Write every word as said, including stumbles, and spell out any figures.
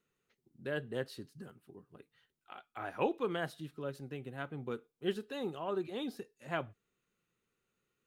that that shit's done for. Like, I, I hope a Master Chief Collection thing can happen, but here's the thing: all the games have